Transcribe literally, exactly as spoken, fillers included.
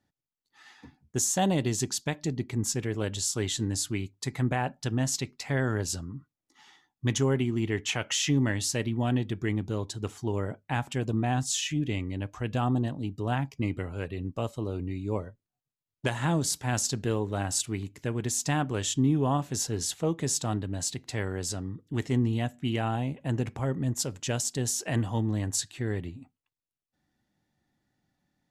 The Senate is expected to consider legislation this week to combat domestic terrorism. Majority Leader Chuck Schumer said he wanted to bring a bill to the floor after the mass shooting in a predominantly black neighborhood in Buffalo, New York. The House passed a bill last week that would establish new offices focused on domestic terrorism within the F B I and the Departments of Justice and Homeland Security.